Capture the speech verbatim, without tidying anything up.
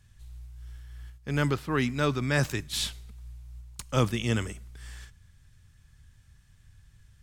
And number three, know the methods of the enemy.